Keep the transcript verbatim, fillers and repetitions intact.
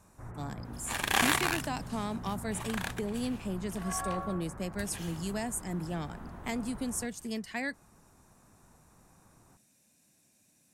Lines. Newspapers dot com offers a billion pages of historical newspapers from the U S and beyond, and you can search the entire